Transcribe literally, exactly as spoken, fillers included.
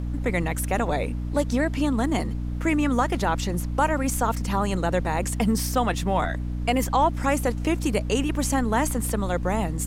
for your next getaway, like European linen, premium luggage options, buttery soft Italian leather bags, and so much more. And is all priced at fifty to eighty percent less than similar brands.